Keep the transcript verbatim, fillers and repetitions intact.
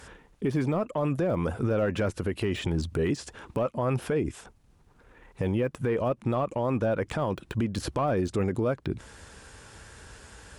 It is not on them that our justification is based, but on faith. And yet they ought not on that account to be despised or neglected.